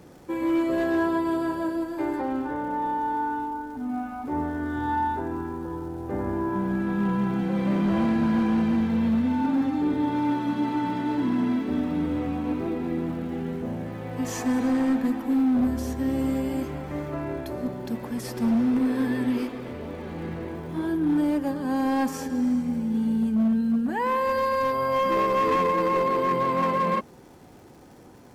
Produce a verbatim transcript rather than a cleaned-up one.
E sarebbe come se tutto questo mare annegasse in me.